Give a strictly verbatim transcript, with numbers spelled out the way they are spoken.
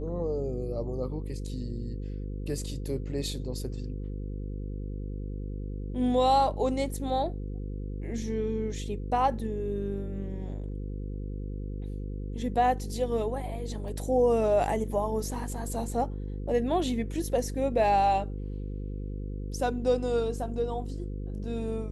Euh, à Monaco, qu'est-ce qui, qu'est-ce qui te plaît chez- dans cette ville? Moi, honnêtement, je j'ai pas de. Je vais pas te dire, euh, ouais, j'aimerais trop euh, aller voir ça, ça, ça, ça. Honnêtement, j'y vais plus parce que bah ça me donne, euh, ça me donne envie de